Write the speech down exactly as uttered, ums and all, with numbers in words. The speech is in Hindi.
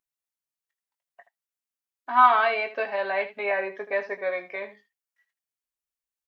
हाँ ये तो है, लाइट नहीं आ रही तो कैसे करेंगे।